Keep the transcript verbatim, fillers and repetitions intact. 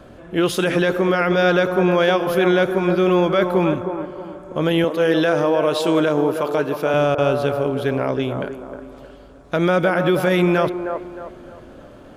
يصلح لكم أعمالكم ويغفر لكم ذنوبكم، ومن يطع الله ورسوله فقد فاز فوزا عظيما. أما بعد، فإن